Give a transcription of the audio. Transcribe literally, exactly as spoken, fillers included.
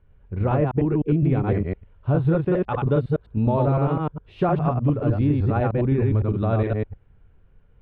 رائے پور انڈیا میں حضرت اقدس مولانا شاہ عبدالعزیز رائے پوری رحمۃ اللہ علیہ